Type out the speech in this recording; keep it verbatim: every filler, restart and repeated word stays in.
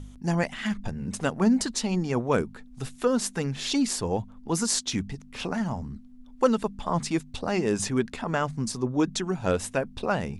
Now it happened that when Titania woke, the first thing she saw was a stupid clown, one of a party of players who had come out into the wood to rehearse their play.